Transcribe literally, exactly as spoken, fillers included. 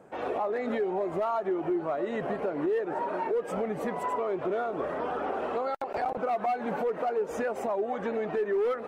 Além de Rosário do Ivaí, Pitangueiras, outros municípios que estão entrando. Então é, é um trabalho de fortalecer a saúde no interior